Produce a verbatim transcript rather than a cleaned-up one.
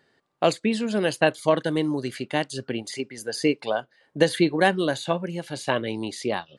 Els pisos han estat fortament modificats a principis de segle, desfigurant la sòbria façana inicial.